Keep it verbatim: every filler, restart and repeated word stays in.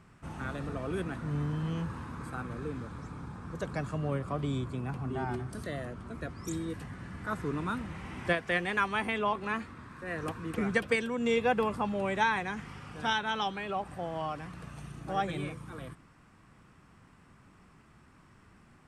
หาอะไรมาหล่อลื่นหน่อยสารหล่อลื่นแบบรู้จักการขโมยเขาดีจริงนะฮอนด้าตั้งแต่ตั้งแต่ปีเก้าสิบแล้วมั้งแต่แต่แนะนำไม่ให้ล็อกนะแต่ล็อกดีกว่าถึงจะเป็นรุ่นนี้ก็โดนขโมยได้นะถ้าถ้าเราไม่ล็อกคอนะเพราะว่าเห็นอะไร